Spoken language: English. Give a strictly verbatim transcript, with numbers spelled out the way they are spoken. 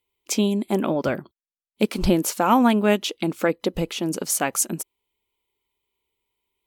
teen, and older. It contains foul language and frank depictions of sex and